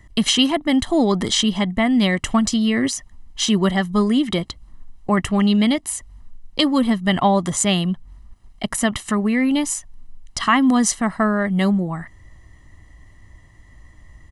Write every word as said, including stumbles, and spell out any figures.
If she had been told that she had been there twenty years, she would have believed it. Or twenty minutes, it would have been all the same. Except for weariness, time was for her no more.